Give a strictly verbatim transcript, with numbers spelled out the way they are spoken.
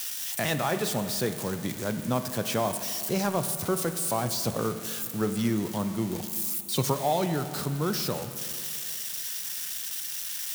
And I just want to say, Corey, not to cut you off, they have a perfect five-star review on Google. So for all your commercial